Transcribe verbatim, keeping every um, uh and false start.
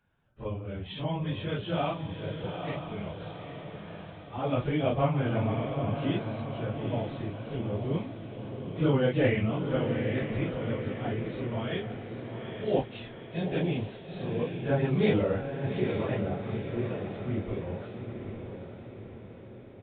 För Jean-Michel Jarre sätter Equinox. Alla fyra bandmedlemmarna från Kiss släpper varsitt soloalbum. Gloria Gaynor får ett titellåten I Survive. Och inte minst så Daniel Miller, en film av England, Reaper.